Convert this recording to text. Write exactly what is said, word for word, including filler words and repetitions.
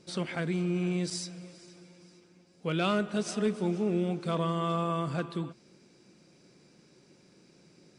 حريص ولا تصرفه كراهتك